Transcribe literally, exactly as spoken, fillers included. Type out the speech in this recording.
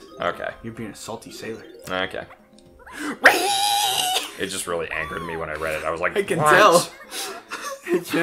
Okay. You're being a salty sailor. Okay. It just really angered me when I read it. I was like, I can what? tell.